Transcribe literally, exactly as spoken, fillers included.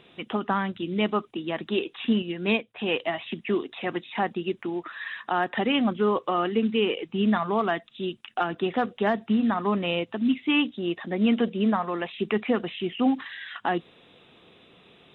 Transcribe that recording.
토당기 네법디 야르기 치유메 테 십주 체버차 디기도 타레응조 링데 디나로라 지 게갑갸 디나로네 tamikse ki thandanyen to di nalo la shita theba shisung